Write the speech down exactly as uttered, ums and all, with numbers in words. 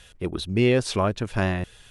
It was mere sleight of hand.